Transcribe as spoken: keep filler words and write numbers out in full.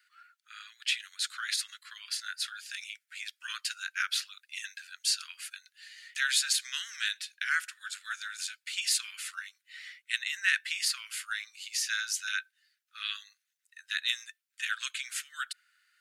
uh, which, you know, was Christ on the cross and that sort of thing. He, he's brought to the absolute end of himself. And there's this moment afterwards where there's a peace offering, and in that peace offering, he says that um, that in they're looking forward